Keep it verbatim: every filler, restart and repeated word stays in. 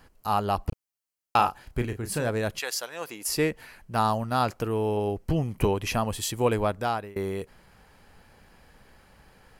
alla per le persone ad avere accesso alle notizie. Da un altro punto, diciamo, se si vuole guardare